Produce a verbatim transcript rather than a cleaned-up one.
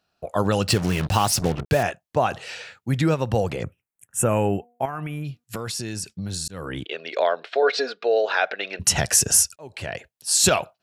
are relatively impossible to bet, but we do have a bowl game. So Army versus Missouri in the Armed Forces Bowl happening in Texas. Okay, so